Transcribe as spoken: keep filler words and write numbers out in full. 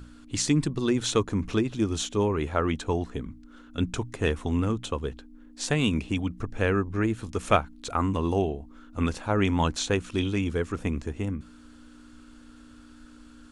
He seemed to believe so completely the story Harry told him, and took careful notes of it, saying he would prepare a brief of the facts and the law, and that Harry might safely leave everything to him.